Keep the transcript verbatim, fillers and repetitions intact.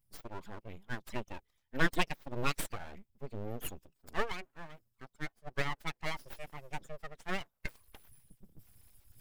So I thought, okay, I'll take it. And I'll take it for the next guy. If we can move something. All right, all right. I'll take it for the I'll take that and see if I can get something for the trail.